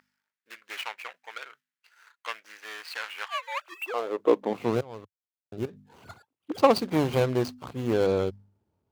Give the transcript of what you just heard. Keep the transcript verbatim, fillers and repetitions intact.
Ligue des Champions quand même, comme disait Serge Ger- un top en joueur. Ça aussi que j'aime l'esprit euh,